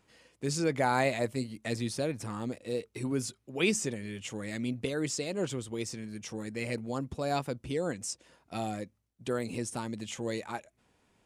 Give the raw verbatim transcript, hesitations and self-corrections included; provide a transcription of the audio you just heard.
This is a guy, I think, as you said, Tom, it, who was wasted in Detroit. I mean, Barry Sanders was wasted in Detroit. They had one playoff appearance uh, during his time in Detroit. I,